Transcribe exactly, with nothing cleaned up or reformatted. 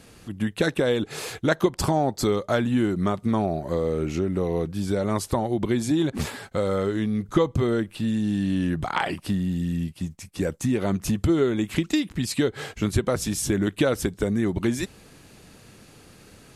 du K K L. La COP trente a lieu maintenant, euh, je le disais à l'instant, au Brésil. Euh, une COP qui, bah, qui, qui, qui attire un petit peu les critiques, puisque je ne sais pas si c'est le cas cette année au Brésil.